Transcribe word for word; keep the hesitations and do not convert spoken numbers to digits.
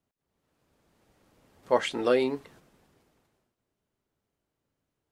Person lying.